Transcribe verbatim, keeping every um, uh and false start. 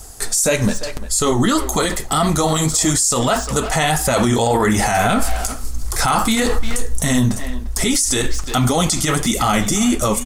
segment. So real quick, I'm going to select the path that we already have, copy it, and paste it. I'm going to give it the I D of